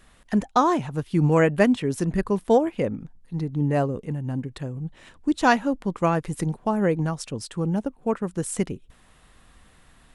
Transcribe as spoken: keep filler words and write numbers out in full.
"And I have a few more adventures in pickle for him," continued Nello in an undertone, "which I hope will drive his inquiring nostrils to another quarter of the city."